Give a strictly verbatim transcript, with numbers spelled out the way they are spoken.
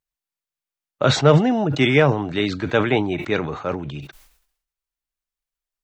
Основным материалом для изготовления первых орудий